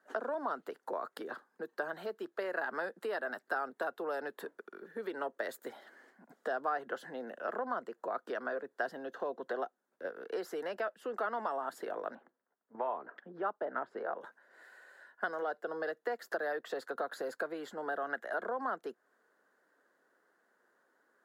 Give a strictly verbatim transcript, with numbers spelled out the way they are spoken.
romantikkoakia nyt tähän heti perään. Mä tiedän, että tämä, on, tämä tulee nyt hyvin nopeasti, tämä vaihdos, niin romantikkoakia mä yrittäisin nyt houkutella esiin, eikä suinkaan omalla asiallani. Vaan? Japen asialla. Hän on laittanut meille tekstaria yksi seitsemän kaksi seitsemän viisi numeroon, että romantikko